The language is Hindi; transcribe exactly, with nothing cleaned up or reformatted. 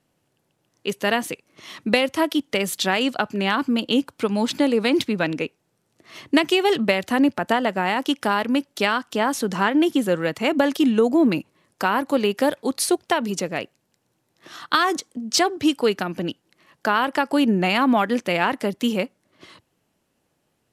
इस तरह से बेर्था की टेस्ट ड्राइव अपने आप में एक प्रमोशनल इवेंट भी बन गई। न केवल बेर्था ने पता लगाया कि कार में क्या क्या सुधारने की जरूरत है, बल्कि लोगों में कार को लेकर उत्सुकता भी जगाई। आज जब भी कोई कंपनी कार का कोई नया मॉडल तैयार करती है